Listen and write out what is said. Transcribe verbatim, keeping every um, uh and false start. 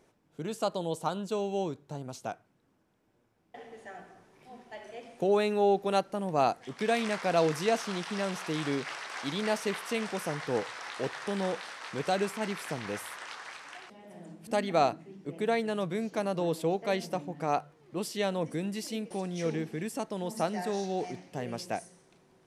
ふるさとの惨状を訴えました。講演を行ったのは、ウクライナから小千谷市に避難しているイリナ・シェフチェンコさんと夫のムタルサリフさんです。ふたりはウクライナの文化などを紹介したほか、ロシアの軍事侵攻によるふるさとの惨状を訴えました。